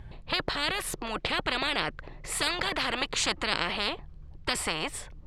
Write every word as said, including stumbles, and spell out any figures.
हे फारच मोठ्या प्रमाणात संघधार्मिक क्षेत्र आहे. तसेच